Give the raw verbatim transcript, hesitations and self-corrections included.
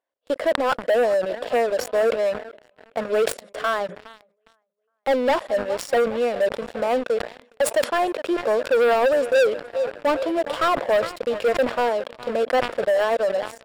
He could not bear any careless loitering and waste of time, and nothing was so near making him angry as to find people who were always late wanting a cab horse to be driven hard to make up for their idleness.